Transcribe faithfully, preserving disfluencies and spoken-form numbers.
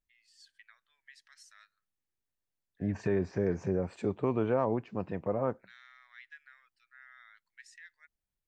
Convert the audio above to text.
Isso, final do mês passado. E você você- você já assistiu tudo já? A última temporada? Não, ainda não, eu tô na. Eu comecei agora.